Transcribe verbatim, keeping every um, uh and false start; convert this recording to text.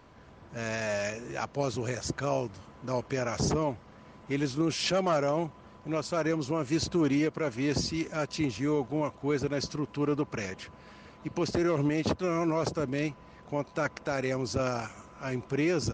é, após o rescaldo da operação, eles nos chamarão e nós faremos uma vistoria para ver se atingiu alguma coisa na estrutura do prédio. E posteriormente nós também contactaremos a, a empresa